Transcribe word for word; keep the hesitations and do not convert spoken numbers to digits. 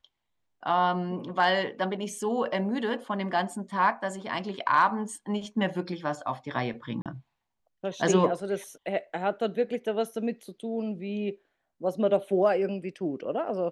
Ähm, weil dann bin ich so ermüdet von dem ganzen Tag, dass ich eigentlich abends nicht mehr wirklich was auf die Reihe bringe. Verstehe. Also, also das hat dann wirklich da was damit zu tun, wie was man davor irgendwie tut, oder? Also